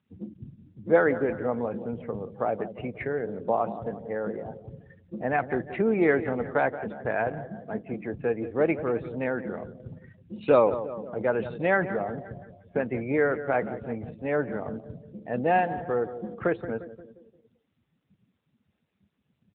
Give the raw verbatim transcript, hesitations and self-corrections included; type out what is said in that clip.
very good drum lessons from a private teacher in the Boston area. And after two years on the practice pad, my teacher said he's ready for a snare drum. So I got a snare drum, spent a year practicing snare drum, and then for Christmas,